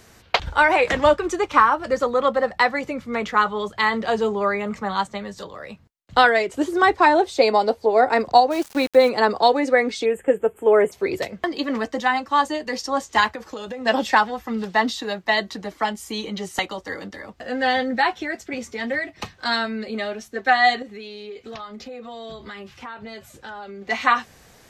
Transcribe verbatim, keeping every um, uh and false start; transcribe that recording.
Alright, and welcome to the cab. There's a little bit of everything from my travels and a DeLorean because my last name is Delory. Alright, so this is my pile of shame on the floor. I'm always sweeping and I'm always wearing shoes because the floor is freezing. And even with the giant closet, there's still a stack of clothing that'll travel from the bench to the bed to the front seat and just cycle through and through. And then back here, it's pretty standard. Um, you know, just the bed, the long table, my cabinets, um, the half